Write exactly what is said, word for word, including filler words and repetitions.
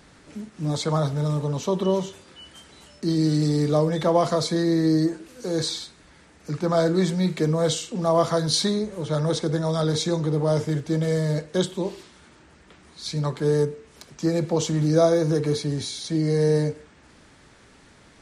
unas semanas entrenando con nosotros, y la única baja sí es el tema de Luismi, que no es una baja en sí, o sea, no es que tenga una lesión que te pueda decir tiene esto, sino que tiene posibilidades de que si sigue